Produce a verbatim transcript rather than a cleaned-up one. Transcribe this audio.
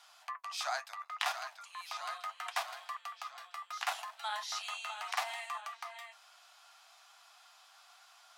Scheitern, Scheitern, Scheitern, Scheitern, Scheitern. Maschine.